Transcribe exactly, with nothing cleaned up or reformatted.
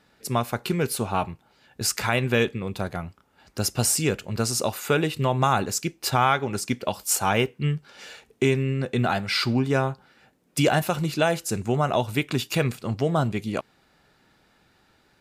jetzt mal verkimmelt zu haben, ist kein Weltenuntergang. Das passiert und das ist auch völlig normal. Es gibt Tage und es gibt auch Zeiten in, in einem Schuljahr, die einfach nicht leicht sind, wo man auch wirklich kämpft und wo man wirklich